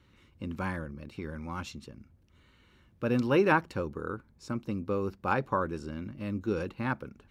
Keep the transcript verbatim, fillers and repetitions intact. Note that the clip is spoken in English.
environment here in Washington. But in late October, something both bipartisan and good happened.